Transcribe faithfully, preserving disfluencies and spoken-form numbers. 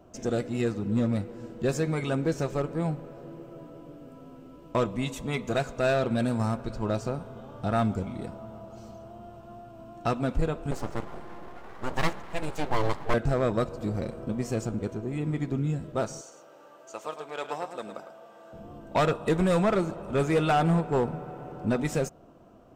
इस तरह की है इस दुनिया में। जैसे कि मैं एक लंबे सफ़र पे हूँ और बीच में एक दरख्त आया और मैंने वहाँ पे थोड़ा सा आराम कर लिया। अब मैं फिर अपने सफ़र पे दरख्त के नीचे बैठा हुआ वक्त जो है, नबी सल्लल्लाहु अलैहि वसल्लम कहते थे ये मेरी दुनिया है, बस सफ़र तो मेरा बहुत लंबा है। और इब्ने उमर रज़ी अल्लाह अन्हु को नबी सल्लल्लाहु